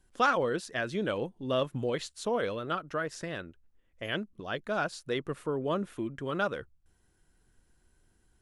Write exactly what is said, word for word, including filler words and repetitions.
Flowers, as you know, love moist soil and not dry sand, and, like us, they prefer one food to another.